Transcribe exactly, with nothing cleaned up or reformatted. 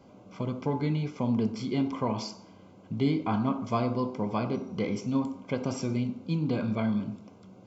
For the progeny from the G M cross, they are not viable provided there is no tetracycline in the environment.